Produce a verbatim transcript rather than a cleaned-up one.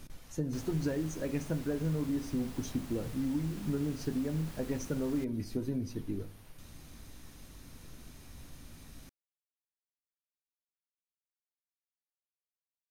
Sense tots ells, aquesta empresa no hauria sigut possible i hui no iniciaríem aquesta nova i ambiciosa iniciativa.